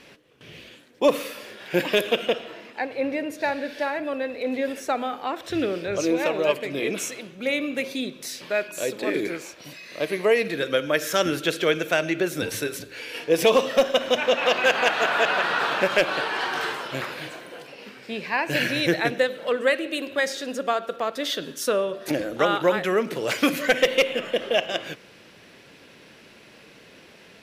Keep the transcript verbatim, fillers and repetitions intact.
Woof. An Indian Standard Time on an Indian summer afternoon as on well. Summer I afternoon. Think it's, blame the heat. That's I what do. It is. I think very Indian at the moment. My son has just joined the family business. It's, it's all. He has indeed, and there have already been questions about the partition. So yeah, wrong, uh, wrong I, Dalrymple, I'm afraid.